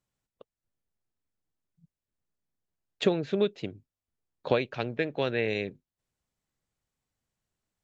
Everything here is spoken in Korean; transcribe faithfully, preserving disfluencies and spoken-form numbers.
총 스무 팀. 거의 강등권에,